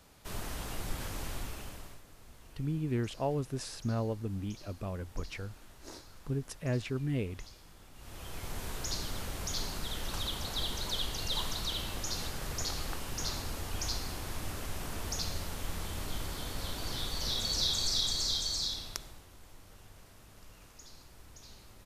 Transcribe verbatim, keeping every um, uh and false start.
To me, there's always the smell of the meat about a butcher, but it's as you're made.